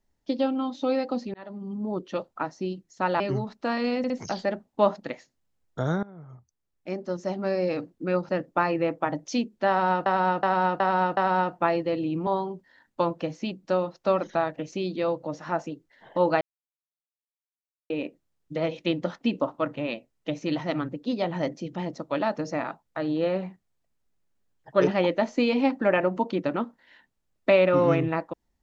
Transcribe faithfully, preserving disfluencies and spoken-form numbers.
Que yo no soy de cocinar mucho, así, salado. Me Mm. gusta es hacer postres. Ah, Entonces me, me gusta el pay de parchita, pay de limón, con quesitos, torta, quesillo, cosas así. O galletas de distintos tipos, porque que si las de mantequilla, las de chispas de chocolate, o sea, ahí es, con las eh, galletas sí es explorar un poquito, ¿no? Pero en ujú. la